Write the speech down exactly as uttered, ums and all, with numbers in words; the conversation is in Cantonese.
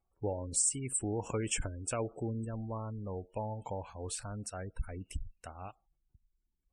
黃師傅去長洲觀音灣路幫個後生仔睇跌打